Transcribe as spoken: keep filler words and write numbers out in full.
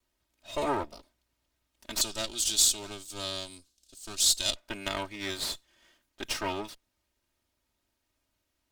horrible. And so that was just sort of um, the first step, and now he is betrothed